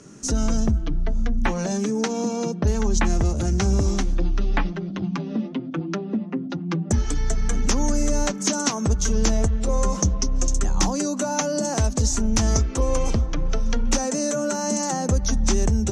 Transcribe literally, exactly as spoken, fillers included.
Son, pulling you up, it was never enough. I knew we had time, but you let go. Now all you got left is an echo. Gave it all I had, but you didn't.